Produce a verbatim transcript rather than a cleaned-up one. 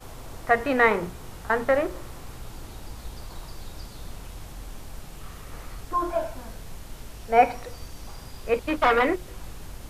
thirty-nine. Answer is two sections. Next, eighty-seven.